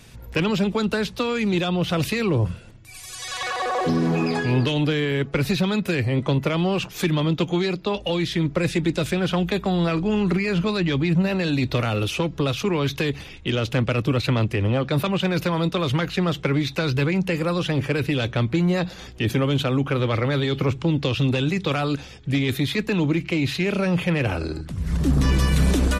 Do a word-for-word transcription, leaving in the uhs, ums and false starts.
Tenemos en cuenta esto y miramos al cielo, donde precisamente encontramos firmamento cubierto, hoy sin precipitaciones, aunque con algún riesgo de llovizna en el litoral. Sopla suroeste y las temperaturas se mantienen. Alcanzamos en este momento las máximas previstas de veinte grados en Jerez y la Campiña, diecinueve en Sanlúcar de Barrameda y otros puntos del litoral, diecisiete en Ubrique y Sierra en general.